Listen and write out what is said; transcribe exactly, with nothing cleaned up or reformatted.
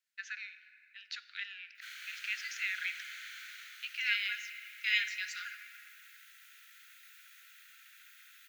es el, el, choco, el, el queso y se derrite. Y queda sí, pues qué delicioso.